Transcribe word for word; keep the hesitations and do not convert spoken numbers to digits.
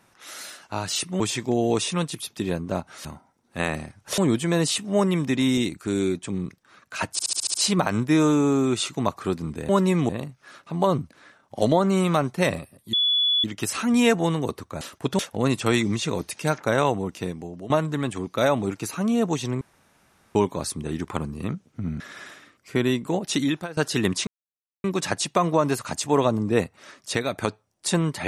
아, 시부모 모시고 신혼집 집들이란다. 예. 요즘에는 시부모님들이 그 좀 같이 만드시고 막 그러던데. 부모님 뭐 한번 어머님한테 이렇게 상의해 보는 거 어떨까요? 보통 어머니 저희 음식 어떻게 할까요? 뭐 이렇게 뭐, 뭐 만들면 좋을까요? 뭐 이렇게 상의해 보시는 게 좋을 것 같습니다. 이육팔오님. 음. 그리고 일팔사칠님 친구 자취방 구한 데서 같이 보러 갔는데 제가 볕은 잘